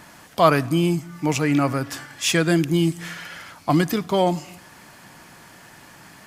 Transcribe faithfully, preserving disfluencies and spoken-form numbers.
parę dni, może i nawet siedem dni, a my tylko